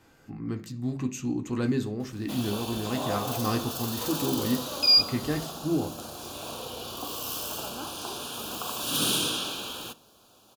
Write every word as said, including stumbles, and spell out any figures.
Ma petite boucle autour, autour de la maison, je faisais une heure, une heure et quart, je m'arrête pour prendre des photos, vous voyez, pour quelqu'un qui court.